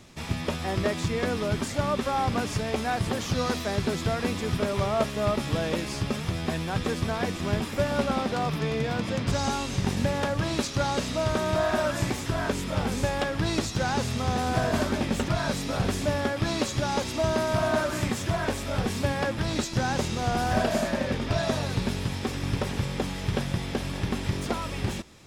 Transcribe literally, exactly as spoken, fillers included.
And next year looks so promising, that's for sure. Fans are starting to fill up the place. And not just nights when Philadelphia's in town. Merry Strasmus! Merry Strasmus! Merry Strasmus! Merry Strasmus! Merry Strasmus! Merry Strasmus! Merry Strasmus! Hey!